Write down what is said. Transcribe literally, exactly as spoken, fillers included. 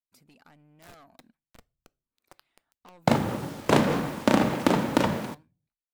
to the unknown. Although